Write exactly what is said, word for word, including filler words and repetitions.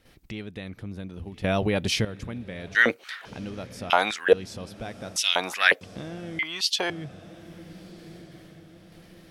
David then comes into the hotel. We had to share a twin bedroom. I know that sounds really suspect. That sounds like, oh, you're used to